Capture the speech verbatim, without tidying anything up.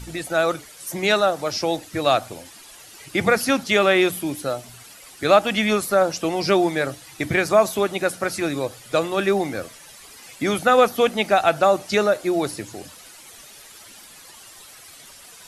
написано, говорит, смело вошел к Пилату и просил тело Иисуса. Пилат удивился, что он уже умер, и, призвав сотника, спросил его, давно ли умер. И, узнав от сотника, отдал тело Иосифу.